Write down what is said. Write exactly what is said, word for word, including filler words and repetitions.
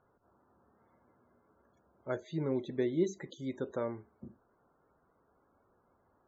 Афина, у тебя есть какие-то там...